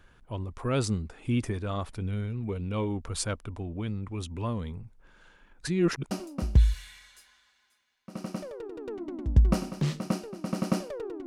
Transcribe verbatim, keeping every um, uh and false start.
On the present heated afternoon, when no perceptible wind was blowing,